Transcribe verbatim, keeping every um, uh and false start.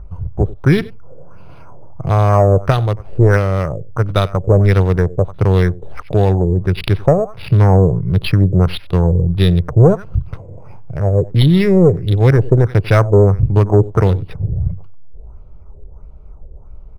пустырь. А там вообще когда-то планировали построить школу и детский сад, но очевидно, что денег нет, и его решили хотя бы благоустроить.